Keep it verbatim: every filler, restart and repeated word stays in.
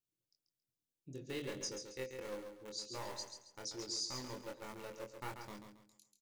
The village of Ithro was lost, as was some of the hamlet of Hatton.